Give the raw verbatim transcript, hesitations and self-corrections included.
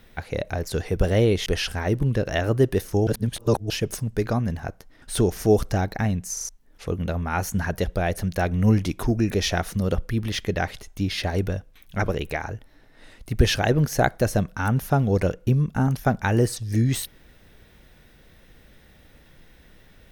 also hebräisch Beschreibung der Erde, bevor die Schöpfung begonnen hat. So vor Tag eins. Folgendermaßen hat er bereits am Tag null die Kugel geschaffen oder biblisch gedacht die Scheibe. Aber egal. Die Beschreibung sagt, dass am Anfang oder im Anfang alles wüst